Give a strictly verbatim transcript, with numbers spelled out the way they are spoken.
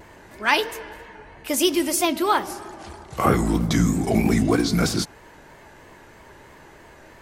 Right? Because he'd do the same to us. I will do only what is necessary.